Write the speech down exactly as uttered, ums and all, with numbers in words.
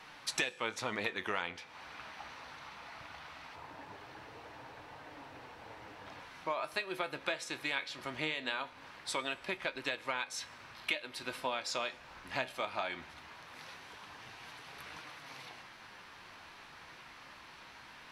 It's dead by the time it hit the ground. Right, I think we've had the best of the action from here now, so I'm going to pick up the dead rats, get them to the fire site and head for home.